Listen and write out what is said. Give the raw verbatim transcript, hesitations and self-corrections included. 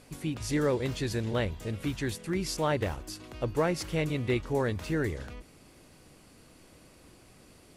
feet zero inches in length and features three slideouts, a Bryce Canyon Decor interior.